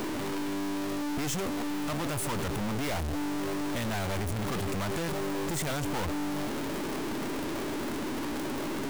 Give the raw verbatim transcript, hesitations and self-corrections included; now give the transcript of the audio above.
Πίσω από τα φώτα του Μουντιάλ, ένα αριθμητικό ντοκιματέρ της Σιαρά Σπορ.